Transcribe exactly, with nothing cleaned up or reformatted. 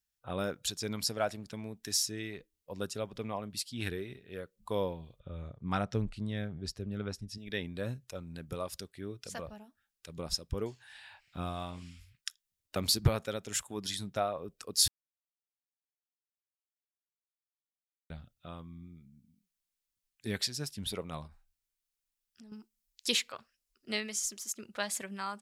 Ale přece jenom se vrátím k tomu, ty jsi odletěla potom na olympijské hry jako uh, maratonkyně, vy jste měli vesnici někde jinde, ta nebyla v Tokiu, ta, byla, ta byla v Sapporu. Uh, tam si byla teda trošku odříznutá od, od um, jak jsi se s tím srovnala? No, těžko. Nevím, jestli jsem se s tím úplně srovnala.